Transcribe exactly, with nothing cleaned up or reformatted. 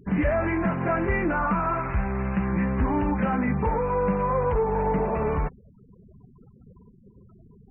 Dieli na kanina, isugan ni Bo.